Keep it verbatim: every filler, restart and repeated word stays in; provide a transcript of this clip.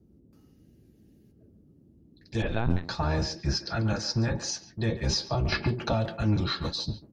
Der Landkreis ist an das Netz der S-Bahn Stuttgart angeschlossen.